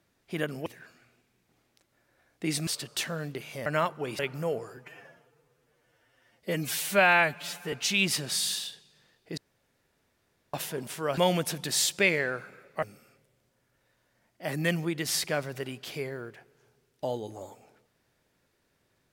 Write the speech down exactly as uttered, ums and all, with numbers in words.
He doesn't wait. These must to turn to him are not wasted, ignored. In fact, that Jesus is often for us moments of despair, are, and then we discover that he cared all along.